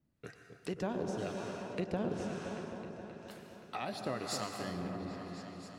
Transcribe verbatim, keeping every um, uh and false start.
It does. Yeah. It does. I started something